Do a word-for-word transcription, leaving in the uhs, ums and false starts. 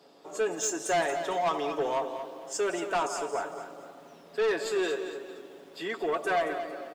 正是在中华民国设立大使馆，这也是举国在